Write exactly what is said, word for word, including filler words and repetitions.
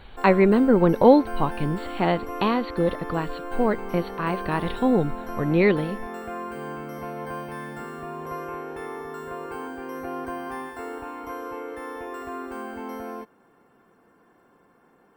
I remember when old Pawkins had as good a glass of port as I've got at home, or nearly.